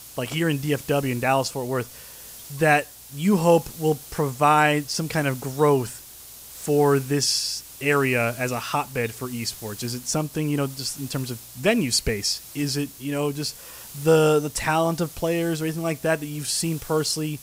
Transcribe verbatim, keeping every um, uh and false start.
like here in D F W and Dallas-Fort Worth, that you hope will provide some kind of growth for this area as a hotbed for esports? Is it something, you know, just in terms of venue space? Is it, you know, just the the talent of players or anything like that that you've seen personally